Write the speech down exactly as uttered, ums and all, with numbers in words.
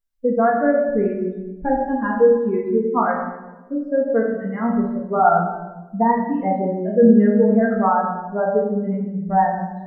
The dark-robed priest pressed the hapless Jew to his heart with so fervent an outburst of love that the edges of the noble haircloth rubbed the Dominican's breast.